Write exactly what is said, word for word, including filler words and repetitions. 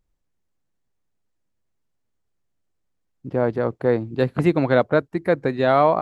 Ya, ya, ok. Ya es que sí, como que la práctica te lleva